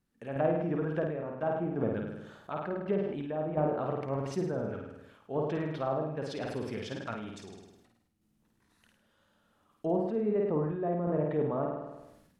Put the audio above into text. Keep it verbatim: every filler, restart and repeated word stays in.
രണ്ടായിരത്തി ഇരുപതിൽ തന്നെ റദ്ദാക്കിയിരുന്നുവെന്നും അക്രഡിറ്റേഷൻ ഇല്ലാതെയാണ് അവർ പ്രവർത്തിച്ചിരുന്നതെന്നും ഓസ്ട്രേലിയൻ ട്രാവൽ ഇൻഡസ്ട്രി അസോസിയേഷൻ അറിയിച്ചു. ഓസ്ട്രേലിയയിലെ തൊഴിലില്ലായ്മ നിരക്ക്